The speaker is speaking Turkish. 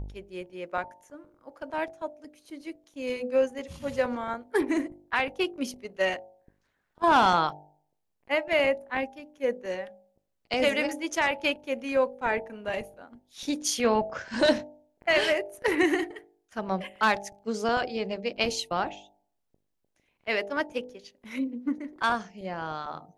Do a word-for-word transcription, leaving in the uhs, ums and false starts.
kediye diye baktım. O kadar tatlı küçücük ki gözleri kocaman. Erkekmiş bir de. Aa, Evet, erkek kedi. Ezgi Çevremizde hiç erkek kedi yok farkındaysan. hiç yok. Evet. Tamam, artık Guz'a yeni bir eş var. Evet ama tekir. Ah ya.